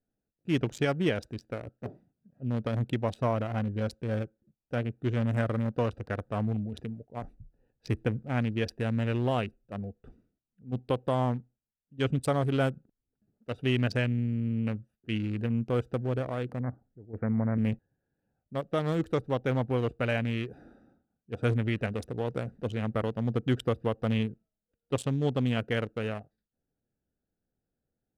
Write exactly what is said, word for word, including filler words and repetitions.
Kiitoksia viestistä, että noita on ihan kiva saada ääniviestejä. Ja tämäkin kyseinen herra on toista kertaa mun muistin mukaan sitten ääniviestiä meille laittanut. Mutta tota, jos nyt sanoo silleen, että tässä viimeisen viidentoista vuoden aikana joku semmoinen, niin no tämä on yksitoista vuotta ilman pudotuspelejä, niin jos ei sinne viisitoista vuoteen tosiaan peruta, mutta yksitoista vuotta, niin tuossa on muutamia kertoja